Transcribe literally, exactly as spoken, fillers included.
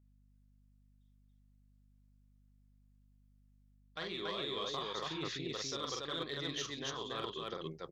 ايوه ايوه صح في في بس انا بتكلم ادي مش شفناه وغيره. طب